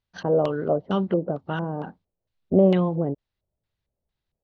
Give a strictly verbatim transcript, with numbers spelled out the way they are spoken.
ค่ะ เรา เราชอบดูแบบว่า แนวเหมือน